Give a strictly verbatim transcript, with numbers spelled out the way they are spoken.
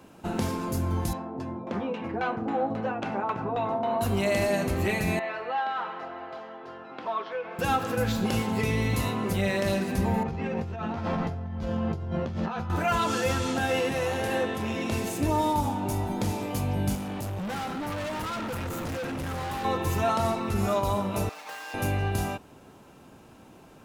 Никому до того нет дела. Может, завтрашний день не сбудется. Отправленное письмо на мой адрес вернется мной.